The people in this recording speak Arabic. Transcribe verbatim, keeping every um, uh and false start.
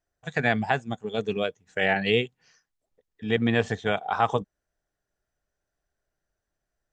فكرة انا محازمك لغايه دلوقتي، فيعني ايه، لم نفسك شويه هاخد.